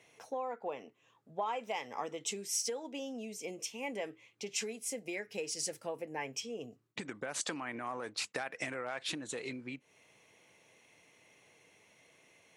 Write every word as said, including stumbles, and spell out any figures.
chloroquine. Why then are the two still being used in tandem to treat severe cases of COVID nineteen? To the best of my knowledge, that interaction is an in vitro.